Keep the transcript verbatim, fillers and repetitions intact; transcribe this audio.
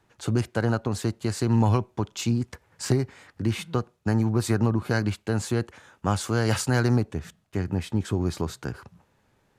co bych tady na tom světě si mohl počít si, když to není vůbec jednoduché a když ten svět má svoje jasné limity v těch dnešních souvislostech.